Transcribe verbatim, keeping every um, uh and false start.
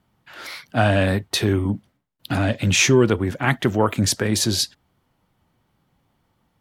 uh, to uh, ensure that we have active working spaces,